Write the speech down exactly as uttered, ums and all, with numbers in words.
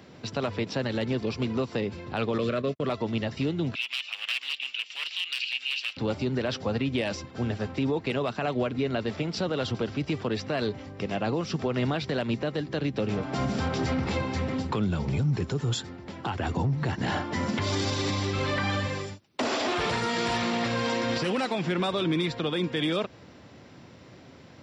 hasta la fecha en el año dos mil doce, algo logrado por la combinación de un clima favorable y un refuerzo en las líneas de actuación de las cuadrillas, un efectivo que no baja la guardia en la defensa de la superficie forestal, que en Aragón supone más de la mitad del territorio. Con la unión de todos, Aragón gana. Según ha confirmado el ministro de Interior,